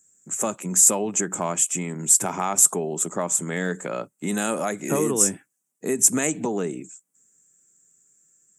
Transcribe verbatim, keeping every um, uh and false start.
fucking soldier costumes to high schools across America. You know, like totally, it's, it's make believe.